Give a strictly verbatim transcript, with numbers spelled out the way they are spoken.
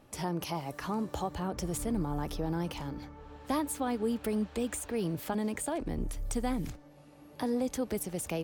Term care can't pop out to the cinema like you and I can. That's why we bring big screen fun and excitement to them. A little bit of escape